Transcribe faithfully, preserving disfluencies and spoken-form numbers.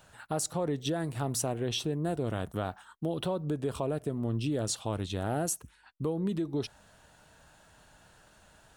از کار جنگ هم سررشته ندارد و معتاد به دخالت منجی از خارج است، به امید گشت